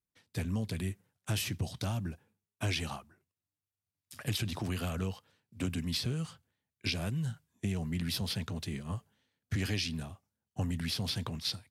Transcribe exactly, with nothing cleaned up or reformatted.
tellement elle est insupportable, ingérable. Elle se découvrira alors deux demi-sœurs, Jeanne, née en mille huit cent cinquante et un, puis Regina, en mille huit cent cinquante-cinq.